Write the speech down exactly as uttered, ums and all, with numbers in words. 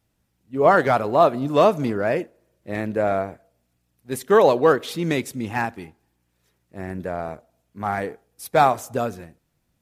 You are a God of love, and you love me, right? And uh, this girl at work, she makes me happy. And uh, my spouse doesn't.